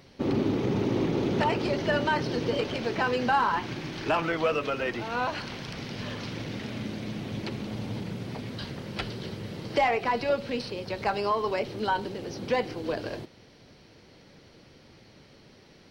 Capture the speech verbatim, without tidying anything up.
Thank you so much, Mister Hickey, for coming by. Lovely weather, my lady. Uh... Derek, I do appreciate your coming all the way from London in this dreadful weather.